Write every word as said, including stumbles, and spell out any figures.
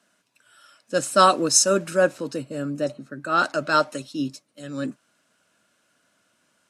The thought was so dreadful to him that he forgot about the heat and went.